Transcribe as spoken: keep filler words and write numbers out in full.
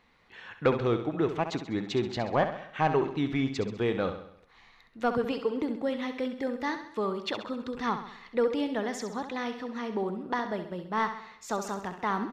Đồng thời cũng được phát trực tuyến trên trang web hanoitv chấm vn. Và quý vị cũng đừng quên hai kênh tương tác với Trọng Khương Thu Thảo. Đầu tiên đó là số hotline không hai bốn ba bảy bảy ba sáu sáu tám tám